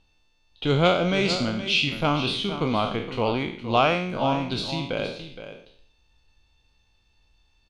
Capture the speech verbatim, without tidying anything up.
To her amazement, she found a supermarket trolley lying on the seabed.